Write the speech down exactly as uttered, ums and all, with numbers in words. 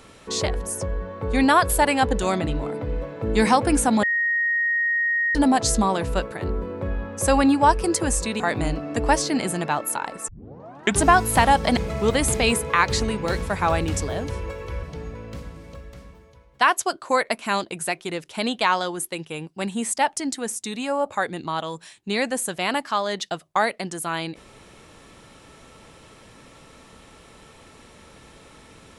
shifts. You're not setting up a dorm anymore. You're helping someone in a much smaller footprint. So when you walk into a studio apartment, the question isn't about size. It's about setup and will this space actually work for how I need to live? That's what Court account executive Kenny Gallo was thinking when he stepped into a studio apartment model near the Savannah College of Art and Design.